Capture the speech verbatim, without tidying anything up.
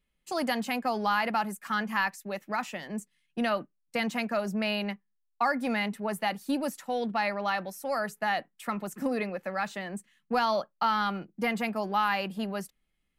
Actually, Danchenko lied about his contacts with Russians. You know, Danchenko's main argument was that he was told by a reliable source that Trump was colluding with the Russians. Well, um, Danchenko lied. He was